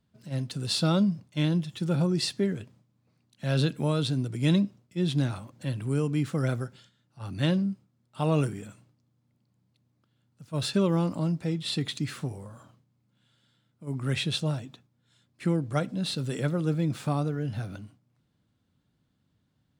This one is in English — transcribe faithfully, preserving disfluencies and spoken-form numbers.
and to the Son, and to the Holy Spirit, as it was in the beginning, is now, and will be forever. Amen. Hallelujah. The Phos-Hilaron on page sixty-four. O gracious light, pure brightness of the ever-living Father in heaven,